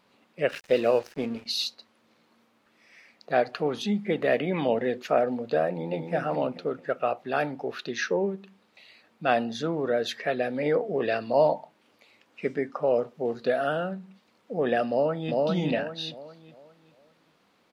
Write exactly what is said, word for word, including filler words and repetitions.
اختلافی نیست. در توضیحی که در این مورد فرمودن اینه که همانطور که قبلا گفته شد منظور از کلمه علما که به کار برده اند علمای دین است.